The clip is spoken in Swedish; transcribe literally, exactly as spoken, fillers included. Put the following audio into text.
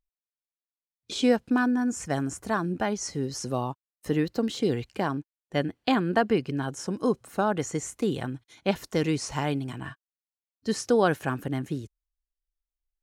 Köpmannen Sven Strandbergs hus var, förutom kyrkan, den enda byggnad som uppfördes i sten efter rysshärjningarna. Du står framför den vita.